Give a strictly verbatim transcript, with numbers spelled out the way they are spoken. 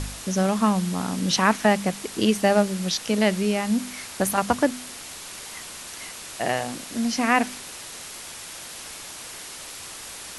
بصراحة ما مش عارفة كانت إيه سبب المشكلة دي يعني، بس أعتقد آآ مش عارفة.